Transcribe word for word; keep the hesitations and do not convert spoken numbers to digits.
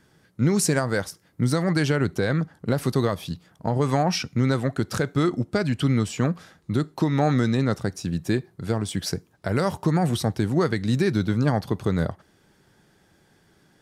Nous, c'est l'inverse. Nous avons déjà le thème, la photographie. En revanche, nous n'avons que très peu ou pas du tout de notion de comment mener notre activité vers le succès. Alors, comment vous sentez-vous avec l'idée de devenir entrepreneur ?